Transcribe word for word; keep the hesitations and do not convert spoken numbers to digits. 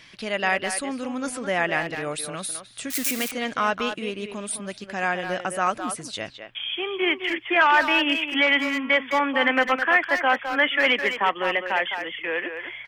Müzakerelerde son durumu nasıl değerlendiriyorsunuz? Türk hükümetinin A B üyeliği konusundaki kararlılığı azaldı mı sizce? Şimdi Türkiye-A B ilişkilerinde son döneme bakarsak aslında şöyle bir tabloyla karşılaşıyoruz.